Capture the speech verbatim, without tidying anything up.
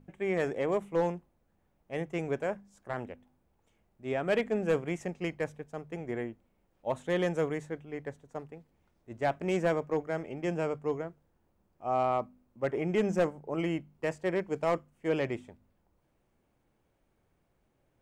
country has ever flown anything with a scramjet. The Americans have recently tested something, the Australians have recently tested something, the Japanese have a program, Indians have a program, uh, but Indians have only tested it without fuel addition.